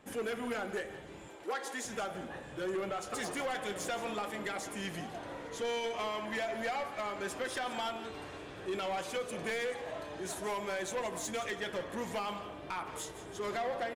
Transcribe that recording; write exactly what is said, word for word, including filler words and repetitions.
phone everywhere and there. Watch this interview, then you understand. This is D Y twenty-seven Laughing Gas T V. So um, we, are, we have um, a special man in our show today. He's from uh, he's one of the senior agents of Provam Apps. So what can you